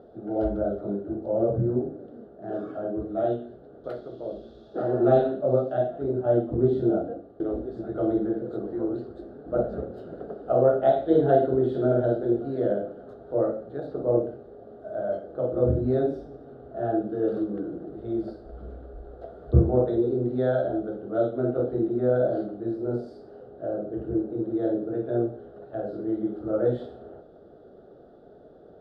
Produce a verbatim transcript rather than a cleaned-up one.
warm welcome to all of you, and I would like, first of all, I would like our acting High Commissioner, you know, this is becoming a little confused, but our acting High Commissioner has been here for just about a couple of years, and um, he's promoting India and the development of India, and business uh, between India and Britain has really flourished.